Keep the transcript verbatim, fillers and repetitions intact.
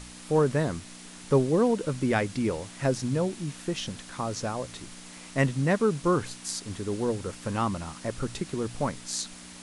For them, the world of the ideal has no efficient causality, and never bursts into the world of phenomena at particular points,